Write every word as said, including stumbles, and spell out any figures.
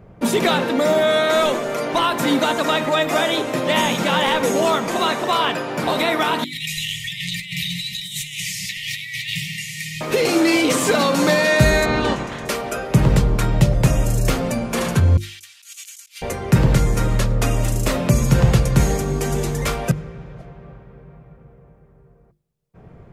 She got the move! Foxy, you got the microwave ready? Yeah, you gotta have it warm. Come on, come on. Okay, Rocky. He needs some milk!